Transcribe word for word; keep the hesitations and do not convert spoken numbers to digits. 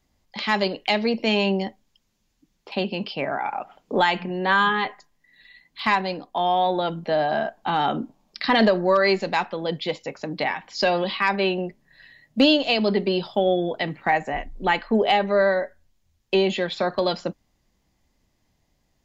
having everything taken care of, like not having all of the um, kind of the worries about the logistics of death. So having, being able to be whole and present, like whoever is your circle of support,